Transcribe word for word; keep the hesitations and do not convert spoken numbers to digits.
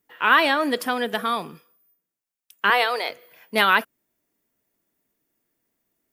I own the tone of the home. I own it. Now, I